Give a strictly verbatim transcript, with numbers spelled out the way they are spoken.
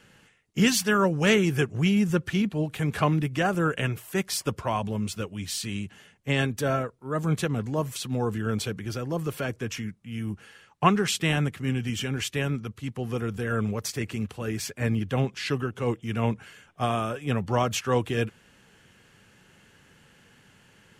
Is there a way that we, the people, can come together and fix the problems that we see? And uh, Reverend Tim, I'd love some more of your insight, because I love the fact that you you understand the communities, you understand the people that are there and what's taking place, and you don't sugarcoat, you don't uh, you know broad stroke it.